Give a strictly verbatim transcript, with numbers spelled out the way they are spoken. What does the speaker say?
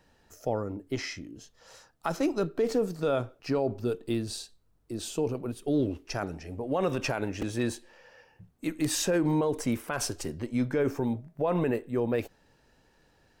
foreign issues. I think the bit of the job that is is sort of, well, it's all challenging, but one of the challenges is it is so multifaceted that you go from one minute you're making